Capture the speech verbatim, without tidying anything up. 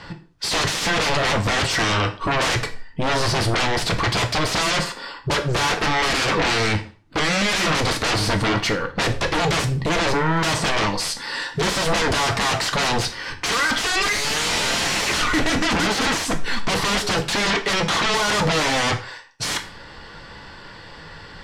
start fighting out Vulture, who, like, uses his wings to protect himself, but that immediately, immediately disposes of Vulture. Like, he does, he does nothing else. This is when Doc Ock screams, "Treachery!" This is the first of two incredible